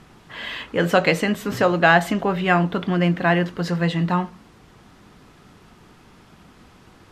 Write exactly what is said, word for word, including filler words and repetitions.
E ele só quer, sente-se no seu lugar, assim que o avião, todo mundo a entrar, eu depois eu vejo então.